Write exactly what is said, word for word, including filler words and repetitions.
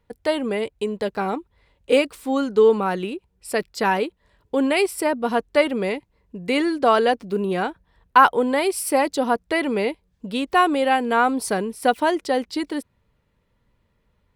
सत्तरि मे इंतकाम, एक फूल दो माली, सच्चाई, उन्नैस सए बहत्तरि मे दिल दौलत दुनिया आ उन्नैस सए चौहत्तरि मे गीता मेरा नाम सन सफल चलचित्र।